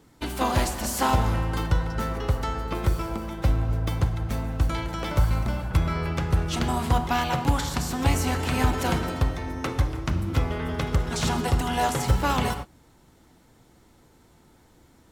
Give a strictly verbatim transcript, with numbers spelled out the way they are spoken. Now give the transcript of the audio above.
Foresta Sol. Je m'ouvre pas la bouche, ce sont mes yeux qui entonnent un chant de douleur si fort.